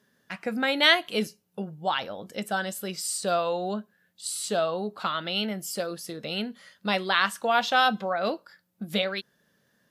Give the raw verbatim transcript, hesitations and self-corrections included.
back of my neck is wild. It's honestly so, so calming and so soothing. My last gua sha broke very